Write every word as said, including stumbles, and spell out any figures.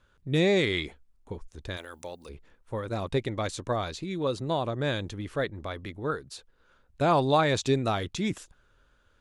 "Nay," quoth the Tanner boldly, for, though taken by surprise, he was not a man to be frightened by big words. "Thou liest in thy teeth.